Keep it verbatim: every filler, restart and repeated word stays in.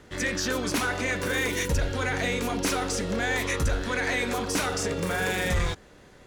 Did you was my campaign. Duck when I aim, I'm toxic, man. Duck when I aim, I'm toxic, man.